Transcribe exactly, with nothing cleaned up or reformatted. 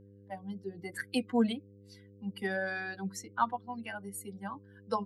permet de, d'être épaulé. Donc, euh, donc c'est important de garder ces liens. Dans